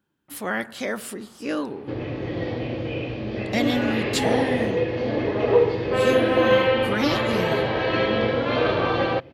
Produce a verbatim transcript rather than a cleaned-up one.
For I care for you. And in return, he will grant you